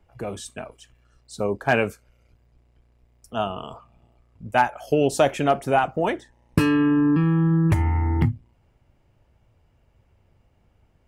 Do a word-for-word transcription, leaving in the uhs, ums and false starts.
ghost note. So kind of uh, that whole section up to that point.